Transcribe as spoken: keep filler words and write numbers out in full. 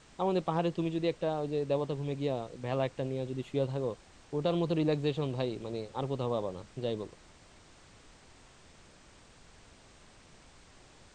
আমাদের পাহাড়ে তুমি যদি একটা ওই যে দেবতা ভূমে গিয়া ভেলা একটা নিয়ে যদি শুয়ে থাকো, ওটার মতো রিল্যাক্সেশন ভাই মানে আর কোথাও পাবা না, যাই বলো।